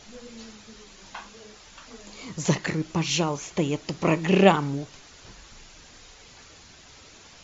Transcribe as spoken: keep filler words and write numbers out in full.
Закрой, пожалуйста, эту программу.